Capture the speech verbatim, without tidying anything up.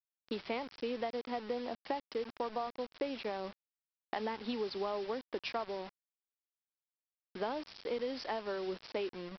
He fancied that it had been effected for Barkilphedro, and that he was well worth the trouble. Thus it is ever with Satan.